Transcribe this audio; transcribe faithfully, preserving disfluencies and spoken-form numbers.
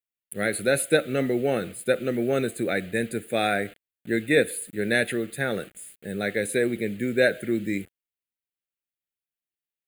right? So that's step number one. Step number one is to identify your gifts, your natural talents. And like I said, we can do that through the